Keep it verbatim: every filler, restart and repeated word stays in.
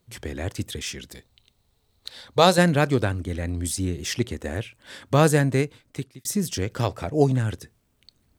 küpeler titreşirdi. Bazen radyodan gelen müziğe eşlik eder, bazen de teklifsizce kalkar oynardı.